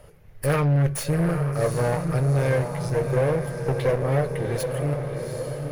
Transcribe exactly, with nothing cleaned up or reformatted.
Hermothym, avant Anaxagore, proclama que l'esprit